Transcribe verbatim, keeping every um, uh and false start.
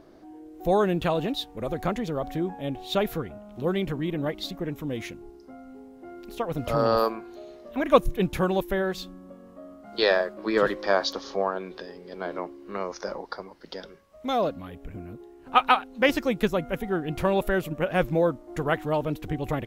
Foreign intelligence, what other countries are up to, and ciphering, learning to read and write secret information. Let's start with internal. Um, I'm going to go with internal affairs. Yeah, we already passed a foreign thing, and I don't know if that will come up again. Well, it might, but who knows. Uh, uh, basically, because like I figure internal affairs have more direct relevance to people trying to